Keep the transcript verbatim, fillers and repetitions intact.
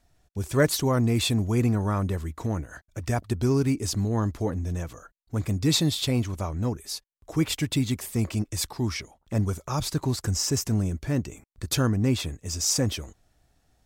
With threats to our nation waiting around every corner, adaptability is more important than ever. When conditions change without notice, quick strategic thinking is crucial. And with obstacles consistently impending, determination is essential.